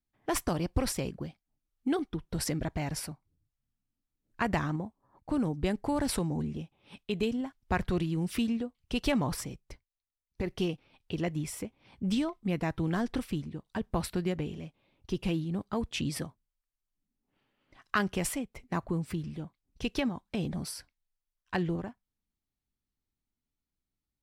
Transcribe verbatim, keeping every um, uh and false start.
La storia prosegue. Non tutto sembra perso. Adamo conobbe ancora sua moglie ed ella partorì un figlio che chiamò Set, perché ella disse: Dio mi ha dato un altro figlio al posto di Abele, che Caino ha ucciso. Anche a Set nacque un figlio, che chiamò Enos. Allora